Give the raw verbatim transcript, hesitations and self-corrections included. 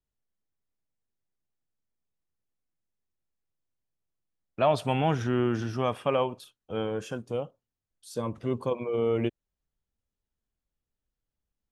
Là, en ce moment, je, je joue à Fallout euh, Shelter. C'est un peu comme euh, les...